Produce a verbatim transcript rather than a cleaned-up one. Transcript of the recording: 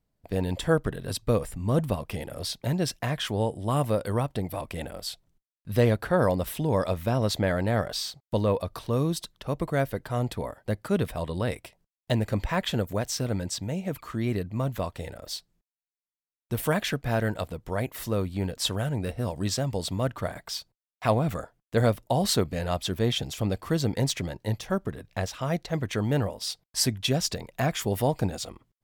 been interpreted as both mud volcanoes and as actual lava-erupting volcanoes. They occur on the floor of Valles Marineris, below a closed topographic contour that could have held a lake, and the compaction of wet sediments may have created mud volcanoes. The fracture pattern of the bright flow unit surrounding the hill resembles mud cracks. However, there have also been observations from the CRISM instrument interpreted as high-temperature minerals, suggesting actual volcanism.